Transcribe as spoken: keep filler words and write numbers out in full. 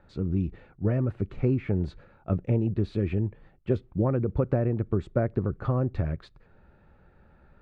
of the ramifications of any decision. Just wanted to put that into perspective or context.